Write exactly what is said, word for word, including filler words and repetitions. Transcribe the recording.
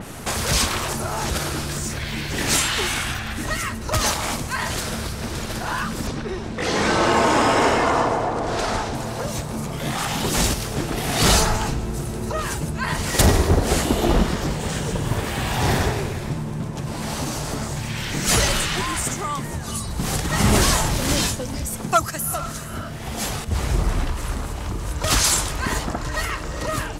Focus!